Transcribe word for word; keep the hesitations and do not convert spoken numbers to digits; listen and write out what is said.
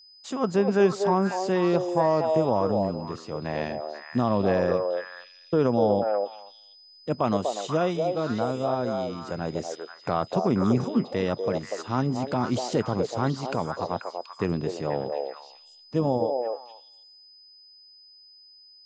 私は全然賛成派ではあるんですよね。なので、というのも、やっぱあの、試合が長いじゃないですか。特に日本ってやっぱりさんじかん、いち試合多分さんじかんはかかってるんですよ。でも、